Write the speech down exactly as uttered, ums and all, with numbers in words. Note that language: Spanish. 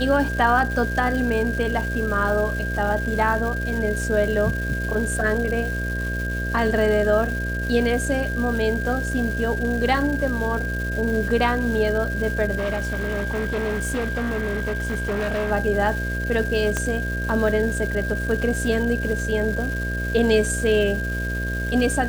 amigo estaba totalmente lastimado, estaba tirado en el suelo con sangre alrededor y en ese momento sintió un gran temor, un gran miedo de perder a su amigo, con quien en cierto momento existió una rivalidad, pero que ese amor en secreto fue creciendo y creciendo en, ese, en esa